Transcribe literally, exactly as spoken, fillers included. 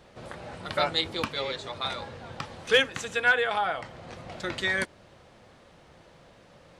I found Mayfield Village, Ohio. Cleveland, Cincinnati, Ohio. Turkey.